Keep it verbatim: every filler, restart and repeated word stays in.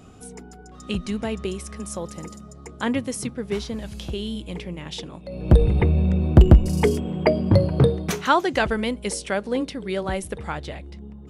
a Dubai-based consultant, under the supervision of K E International. How the government is struggling to realize the project.